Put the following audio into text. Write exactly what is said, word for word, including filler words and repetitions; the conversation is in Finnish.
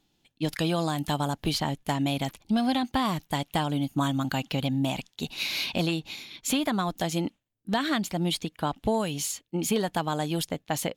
jotka jollain tavalla pysäyttää meidät, niin me voidaan päättää, että tämä oli nyt maailmankaikkeuden merkki. Eli siitä mä ottaisin vähän sitä mystiikkaa pois niin sillä tavalla just, että se